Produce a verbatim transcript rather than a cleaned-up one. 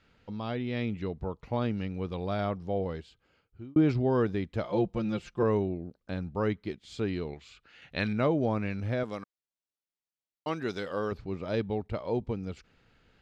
a mighty angel proclaiming with a loud voice, "Who is worthy to open the scroll and break its seals?" And no one in heaven or under the earth was able to open the scroll